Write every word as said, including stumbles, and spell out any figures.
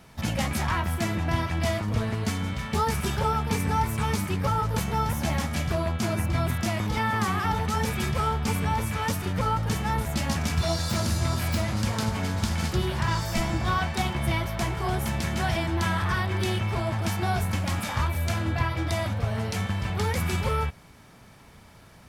Die ganze Apfelbande brüllt. Wo ist die Kokosnuss, wo ist die Kokosnuss? Wer hat die Kokosnuss geklaut? Wo ist die Kokosnuss, wo ist die Kokosnuss? Wer hat die Kokosnuss geklaut? Die Affenbraut denkt selbst beim Kuss nur immer an die Kokosnuss. Die ganze Affenbande brüllt. Wo ist die Kokosnuss?